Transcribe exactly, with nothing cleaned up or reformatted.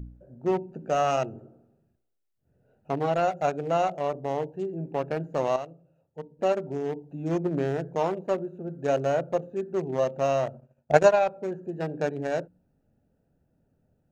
गुप्त काल। हमारा अगला और बहुत ही इम्पोर्टेंट सवाल, उत्तर गुप्त युग में कौन सा विश्वविद्यालय प्रसिद्ध हुआ था? अगर आपको इसकी जानकारी है